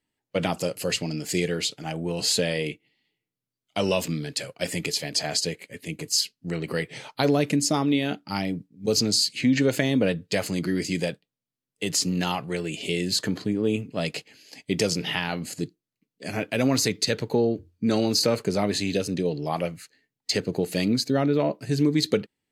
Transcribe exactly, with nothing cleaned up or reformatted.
but not the first one in the theaters. And I will say, I love Memento. I think it's fantastic. I think it's really great. I like Insomnia. I wasn't as huge of a fan, but I definitely agree with you that it's not really his completely. Like, it doesn't have the, and I don't want to say typical Nolan stuff, because obviously he doesn't do a lot of typical things throughout his, all, his movies, but